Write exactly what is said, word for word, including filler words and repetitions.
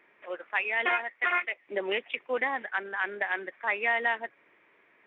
ஒரு கையாலாகத்தக்க இந்த முயற்சி கூட அந்த அந்த அந்த கையாலாக